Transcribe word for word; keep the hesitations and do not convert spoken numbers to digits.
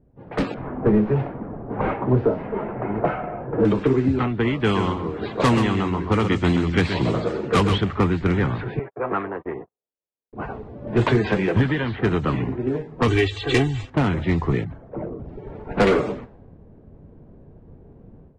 Pan Bellido wspomniał nam o chorobie pani Lucrezji. Oby szybko wyzdrowiała. Mamy nadzieję. Wybieram się do domu. Podwieźć cię? Tak, dziękuję.